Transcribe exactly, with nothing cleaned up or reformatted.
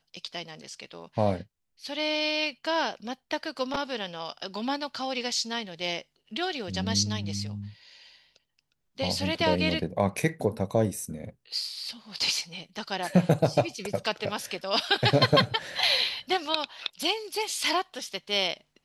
液体なんですけど、はい。それが全くごま油の、ごまの香りがしないので、料理をうー邪魔しないんですよ。ん。あ、で、それ本当だ、で揚げる、今出た。あ、結構高いですね。そうですね。だから、ちびちび使って高い。ますけど、でも、全然さらっとしてて、